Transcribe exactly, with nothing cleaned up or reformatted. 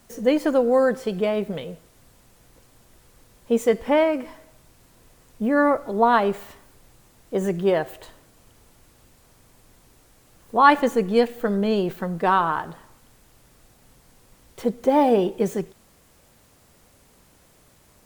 These are the words he gave me. He said, Peg, your life is a gift. Life is a gift from me, from God. Today is a